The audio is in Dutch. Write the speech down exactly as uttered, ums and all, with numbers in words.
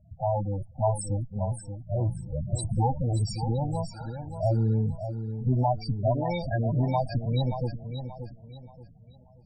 bepaalde plaatsen, gesproken en geschreven was. En hoe maak je dat mee en hoe maak je het meer